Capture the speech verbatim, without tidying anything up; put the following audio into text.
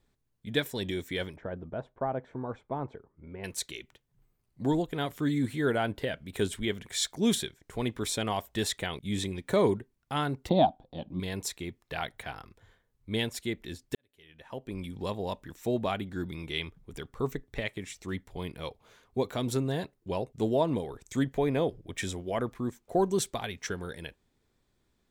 You definitely do if you haven't tried the best products from our sponsor, Manscaped. We're looking out for you here at On Tap because we have an exclusive twenty percent off discount using the code ONTAP at manscaped dot com. Manscaped is dedicated to helping you level up your full body grooming game with their Perfect Package three point oh. What comes in that? Well, the Lawnmower three point oh, which is a waterproof, cordless body trimmer and a